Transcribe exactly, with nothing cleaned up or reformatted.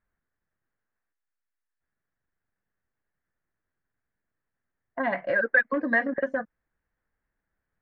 É, eu pergunto mesmo pra saber.